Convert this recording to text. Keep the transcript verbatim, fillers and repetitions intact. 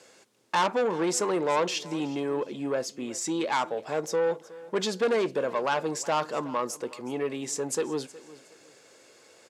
Apple recently launched the new U S B C Apple Pencil, which has been a bit of a laughingstock amongst the community since it was